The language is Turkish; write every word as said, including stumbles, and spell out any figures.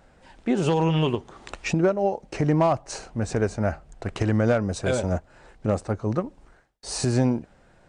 bir zorunluluk. Şimdi ben o kelimat meselesine, kelimeler meselesine evet. biraz takıldım. Sizin